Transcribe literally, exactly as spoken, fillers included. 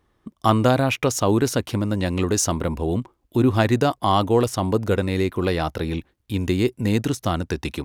അന്താരാഷ്ട്ര സൗരസഖ്യമെന്ന ഞങ്ങളുടെ സംരംഭവും ഒരു ഹരിത ആഗോള സമ്പദ്ഘടനയിലേക്കുള്ള യാത്രയിൽ ഇന്ത്യയെ നേതൃസ്ഥാനത്തെത്തിക്കും.